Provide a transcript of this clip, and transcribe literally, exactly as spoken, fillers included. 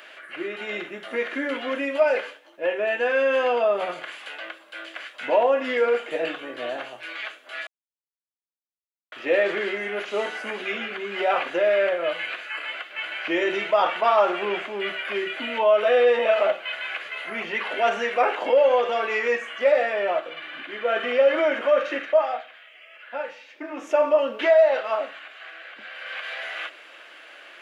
Di, di P Q Bolivar, el veneno. Mon Dieu, quel vénère. J'ai vu une chauve-souris milliardaire. J'ai dit Batman, vous foutez tout en l'air. Puis j'ai croisé Macron dans les vestiaires. Il m'a dit, allez, je rentre chez toi. Nous sommes en guerre.